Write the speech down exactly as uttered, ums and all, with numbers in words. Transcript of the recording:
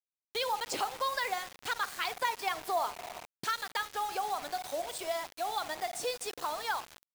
比我们成功的人，他们还在这样做。他们当中有我们的同学，有我们的亲戚朋友，